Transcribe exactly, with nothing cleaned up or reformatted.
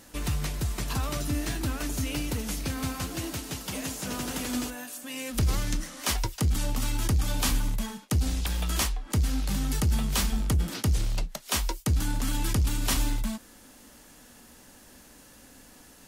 How did I not see this coming? Guess all you left me wrong.